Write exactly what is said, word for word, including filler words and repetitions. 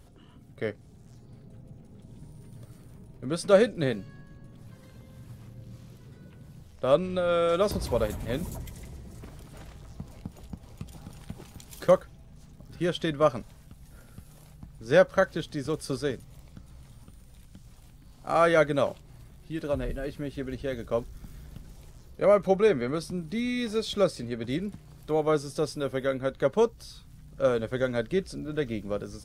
Okay. Wir müssen da hinten hin. Dann äh, lass uns mal da hinten hin. Guck. Und hier stehen Wachen. Sehr praktisch, die so zu sehen. Ah ja, genau. Hier dran erinnere ich mich. Hier bin ich hergekommen. Wir haben ein Problem. Wir müssen dieses Schlösschen hier bedienen. Dummerweise ist das in der Vergangenheit kaputt. Äh, in der Vergangenheit geht's und in der Gegenwart ist es